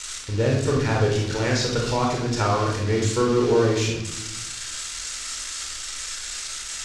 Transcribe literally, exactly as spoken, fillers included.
And then from habit he glanced at the clock in the tower and made further oration.